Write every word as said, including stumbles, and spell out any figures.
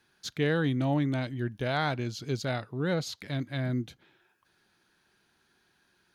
scary knowing that your dad is is at risk, and and